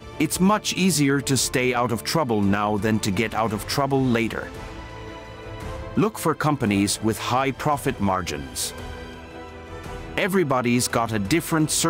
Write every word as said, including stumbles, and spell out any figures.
It's much easier to stay out of trouble now than to get out of trouble later. Look for companies with high profit margins. Everybody's got a different